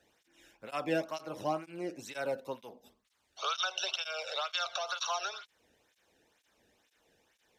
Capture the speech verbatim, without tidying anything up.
Rabia Qadir xonimni ziyorat qildik. Hurmatli Rabia Qadir xonim,